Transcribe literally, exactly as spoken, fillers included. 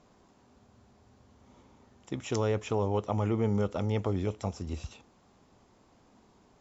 ты пчела я пчеловод а мы любим мед а мне повезет в танце десять